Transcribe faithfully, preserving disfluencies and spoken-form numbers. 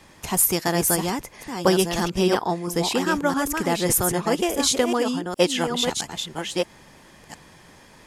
تصدیق رضایت با یک کمپین آموزشی همراه است که در رسانه‌های اجتماعی اجرا می‌شود.